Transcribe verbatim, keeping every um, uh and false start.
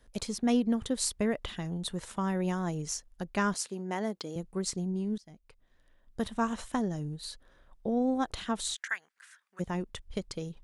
It is made not of spirit hounds with fiery eyes, a ghastly melody, a grisly music, but of our fellows, all that have strength without pity.